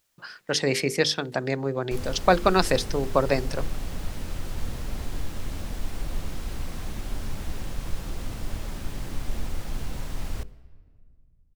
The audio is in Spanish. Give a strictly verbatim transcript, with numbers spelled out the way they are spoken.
Los edificios son también muy bonitos. ¿Cuál conoces tú por dentro?